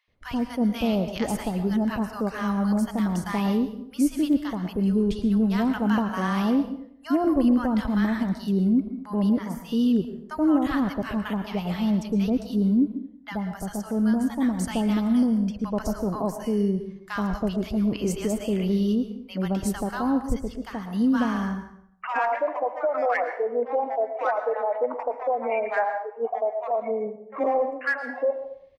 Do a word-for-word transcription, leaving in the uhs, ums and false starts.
ไผ่เขื่อนแตกที่อาศัยอยู่เมืองผักตัวคาวเมืองสนามไซมีชีวิตการเป็นอยู่ที่ยุ่งยากลำบากหลายย้อนบ่มีบ่อนทำมาหากินบ่มีอาชีพต้องรอหาแต่ผักหลากหลายแห่งจึงได้กินดังประชาชนเมืองสนามไซนางหนึ่งที่บ่ประสงค์ออกสื่อกล่าวต่อวิทยุเอเชียเสรีในวันที่ยี่สิบเก้าพฤศจิกายนนี้ว่าทางเป็นครอบครัวหน่วยจะมีเพื่อนครอบครัวเป็นมาเป็นครอบครัวแม่กับมีครอบครัวนี้คือท่านทุก